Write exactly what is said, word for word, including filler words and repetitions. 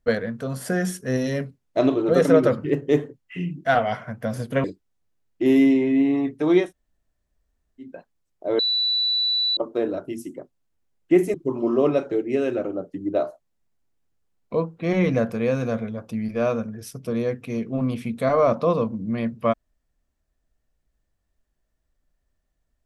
Pero entonces, eh, Ah, no, pues me voy a toca a hacer mí. otra. Ah, va, entonces pregunta. Y te voy a citar, a ver, parte de la física. ¿Qué se formuló la teoría de la relatividad? Ok, la teoría de la relatividad, esa teoría que unificaba a todo. Me